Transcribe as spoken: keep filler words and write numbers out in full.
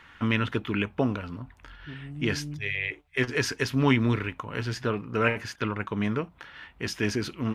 a menos que tú le pongas, ¿no? Mm. Y este es, es, es muy, muy rico. Ese sí, te, de verdad que sí te lo recomiendo. Este, ese es un,